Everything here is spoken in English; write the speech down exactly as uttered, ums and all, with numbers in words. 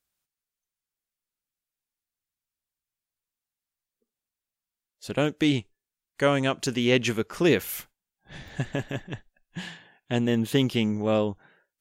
So don't be going up to the edge of a cliff and then thinking, well,